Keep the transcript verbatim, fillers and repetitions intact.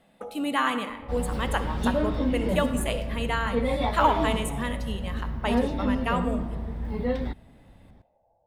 ที่ไม่ได้เนี่ยปูนสามารถจัดจัดรถเป็นเที่ยวพิเศษให้ได้ถ้าออกภายในสิบห้านาทีเนี่ยค่ะไปถึงประมาณเก้าโมง